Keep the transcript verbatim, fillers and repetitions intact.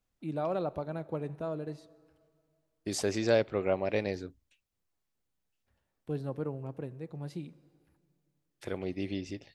y la hora la pagan a cuarenta dólares. Y usted sí sabe programar en eso, Pues no, pero uno aprende, ¿cómo así? pero muy difícil.